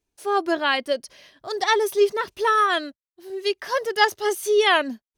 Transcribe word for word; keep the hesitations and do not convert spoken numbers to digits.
vorbereitet und alles lief nach Plan. Wie konnte das passieren?